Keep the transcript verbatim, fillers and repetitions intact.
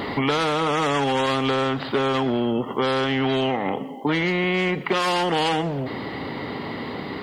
وَلَسَوْفَ يُعْطِيكَ رَبُّكَ